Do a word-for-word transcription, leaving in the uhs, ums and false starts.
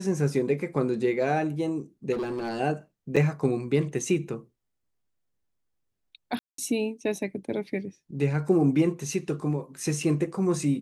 sensación de que cuando llega alguien de la nada deja como un vientecito, Sí, ya sé a qué te refieres. deja como un vientecito, como se siente como si